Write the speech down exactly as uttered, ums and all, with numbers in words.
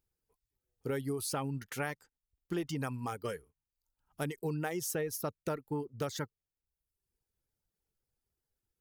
र यो साउन्डट्र्याक प्लेटिनममा गयो अनि उन्नाइस सय सत्तरको दशक